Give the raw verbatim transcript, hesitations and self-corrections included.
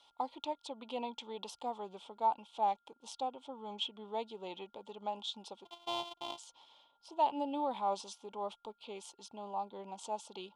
Architects are beginning to rediscover the forgotten fact that the stud of a room should be regulated by the dimensions of its wall piece, so that in the newer houses the dwarf bookcase is no longer a necessity.